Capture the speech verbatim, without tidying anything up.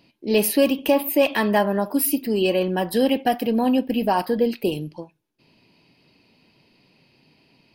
Le sue ricchezze andavano a costituire il maggiore patrimonio privato del tempo.